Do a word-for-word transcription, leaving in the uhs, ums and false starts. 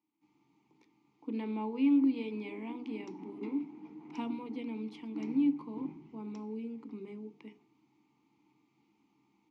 Kuna mawingu yenye rangi ya buluu pamoja na mchanganyiko wa mawingu meupe.